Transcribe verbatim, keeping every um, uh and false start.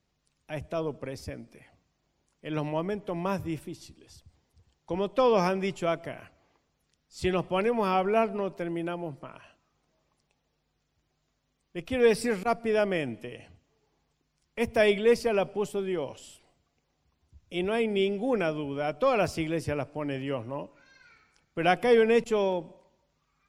ha estado presente en los momentos más difíciles. Como todos han dicho acá, si nos ponemos a hablar no terminamos más. Les quiero decir rápidamente, esta iglesia la puso Dios y no hay ninguna duda, todas las iglesias las pone Dios, ¿no? Pero acá hay un hecho